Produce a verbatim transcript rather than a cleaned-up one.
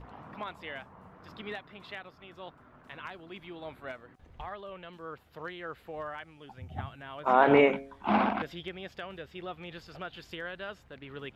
Come on, Sierra. Just give me that pink Shadow Sneasel, and I will leave you alone forever. Arlo number three or four, I'm losing count now. Is he, does he give me a stone? Does he love me just as much as Sierra does? That'd be really